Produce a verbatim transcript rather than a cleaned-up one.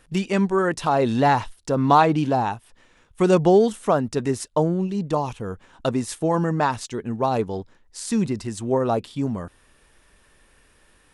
The Emperor Tai laughed a mighty laugh, for the bold front of this only daughter of his former master and rival suited his warlike humor.